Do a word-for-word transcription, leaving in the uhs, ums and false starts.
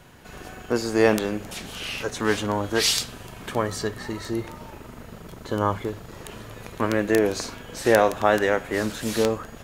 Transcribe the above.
This is the engine that's original with it, twenty-six C C Tanaka. What I'm going to do is see how high the R P Ms can go.